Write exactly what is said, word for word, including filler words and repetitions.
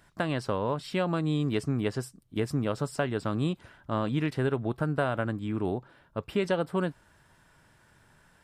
식당에서 시어머니인 예순여섯 살 여성이 어, 일을 제대로 못한다라는 이유로 어, 피해자가 손에